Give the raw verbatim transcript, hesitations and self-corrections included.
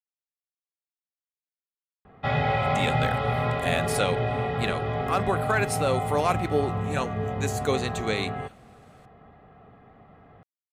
idea there. And so, you know, onboard credits, though, for a lot of people, you know, this goes into a